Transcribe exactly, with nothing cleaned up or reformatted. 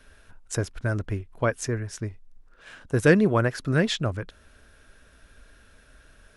says Penelope quite seriously. There's only one explanation of it.